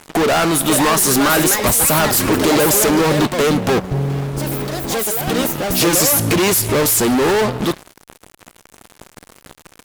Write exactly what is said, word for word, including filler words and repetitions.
curar-nos dos nossos males passados, porque Ele é o Senhor do tempo. Jesus Cristo é o Senhor do tempo.